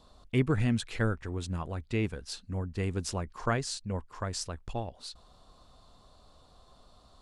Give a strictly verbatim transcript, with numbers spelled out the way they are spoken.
Abraham's character was not like David's, nor David's like Christ's, nor Christ's like Paul's.